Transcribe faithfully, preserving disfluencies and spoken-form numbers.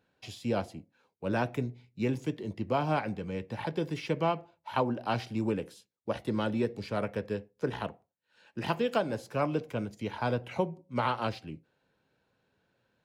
السياسي، ولكن يلفت انتباهها عندما يتحدث الشباب حول أشلي ويلكس واحتمالية مشاركته في الحرب. الحقيقة أن سكارلت كانت في حالة حب مع أشلي،